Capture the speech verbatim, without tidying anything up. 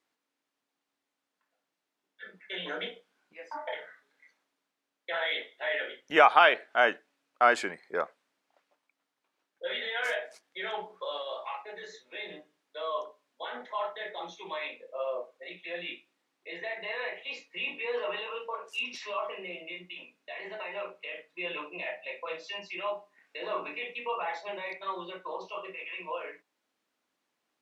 Can you hear me? Yes. Yeah, hi. Hi, Ravi. Yeah, hi. Hi. Hi, Srini. Yeah. Ravi, you know, uh, after this win, the one thought that comes to mind uh, very clearly is that there are at least three players available for each slot in the Indian team. That is the kind of depth we are looking at. Like, for instance, you know, there's a wicketkeeper batsman right now who's a toast of the cricketing world.